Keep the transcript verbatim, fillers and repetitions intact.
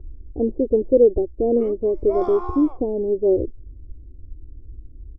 and she considered that standing was her to whether peace and reserves.